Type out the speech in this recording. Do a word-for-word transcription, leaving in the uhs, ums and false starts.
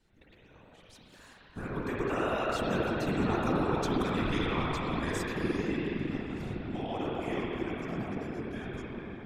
롯데보다 심각한 팀은 아까도 잠깐 얘기해봤지만 에스케이 뭐 어렵게 연결을 끊어내긴 했는데